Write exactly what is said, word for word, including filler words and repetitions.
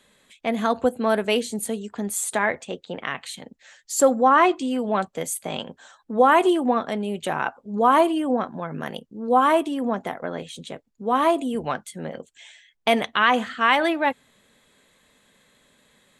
and help with motivation so you can start taking action. So why do you want this thing? Why do you want a new job? Why do you want more money? Why do you want that relationship? Why do you want to move? And I highly recommend